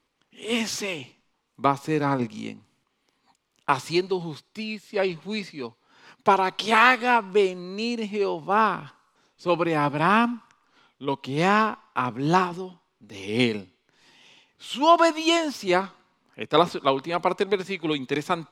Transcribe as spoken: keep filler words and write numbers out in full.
Ese va a ser alguien haciendo justicia y juicio para que haga venir Jehová sobre Abraham lo que ha hablado de él. Su obediencia, esta es la, la última parte del versículo, interesante,